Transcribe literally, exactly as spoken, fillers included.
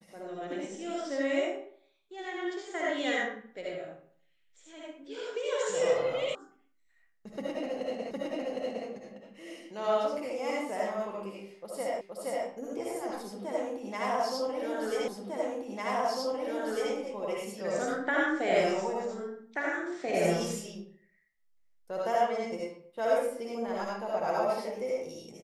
Cuando amaneció se ve y a la noche salían, pero... ¡Dios mío! No, son crianzas, ¿no? Porque, o sea, o sea, no te hacen absolutamente nada, son re inocentes, absolutamente nada, son re inocentes, pobrecitos. Son tan feos, bueno, son tan feos. Sí, sí, totalmente. Yo a veces tengo una marca paraguaya, ¿viste? Y